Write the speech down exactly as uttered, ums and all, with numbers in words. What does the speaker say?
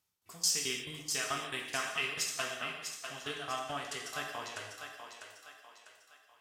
Conseillers militaires américains et australiens ont généralement été très cordiaux.